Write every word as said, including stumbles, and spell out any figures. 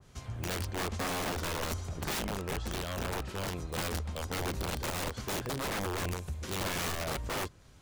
next door fellow is at a great university. I don't know which one, but I heard he went to Ohio State. His name was Roman. You know, uh, first